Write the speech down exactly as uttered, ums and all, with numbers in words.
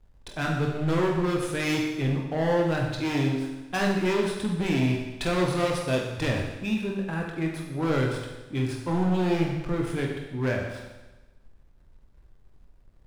And the nobler faith in all that is and is to be tells us that death, even at its worst, is only perfect rest.